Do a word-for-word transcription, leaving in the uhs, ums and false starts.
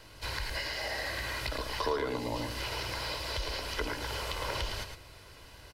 I'll call you in the morning. Good night.